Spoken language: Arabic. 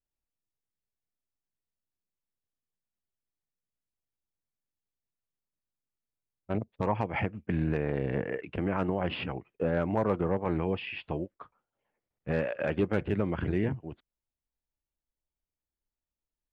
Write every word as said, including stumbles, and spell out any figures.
انا بصراحه بحب ال- جميع انواع الشوي. آه، مره اجربها اللي هو الشيش طاووق. آه، اجيبها كده مخليه